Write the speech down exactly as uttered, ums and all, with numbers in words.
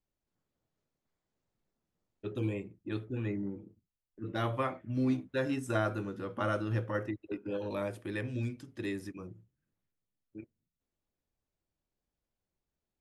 Eu também, eu também, mano. Eu dava muita risada, mano. A parada do repórter doidão lá, tipo, ele é muito treze, mano.